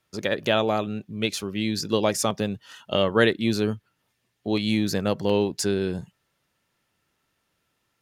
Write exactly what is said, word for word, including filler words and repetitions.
It got, got a lot of mixed reviews. It looked like something a Reddit user will use and upload to